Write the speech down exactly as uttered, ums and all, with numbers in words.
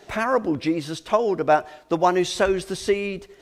parable Jesus told about the one who sows the seed